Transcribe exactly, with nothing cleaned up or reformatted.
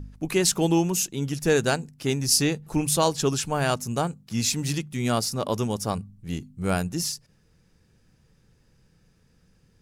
Bu kez konuğumuz İngiltere'den, kendisi kurumsal çalışma hayatından girişimcilik dünyasına adım atan bir mühendis.